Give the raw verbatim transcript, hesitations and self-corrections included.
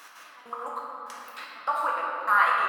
มึงลุกต้องคุยกับนายเอง